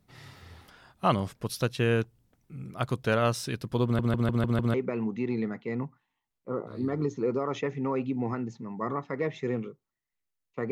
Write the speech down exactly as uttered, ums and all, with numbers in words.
Áno, v podstate ako teraz je to podobné. هيبقى المدير اللي مكانه مجلس الإدارة شاف إن هو يجيب مهندس من بره فجاب شيرين رضا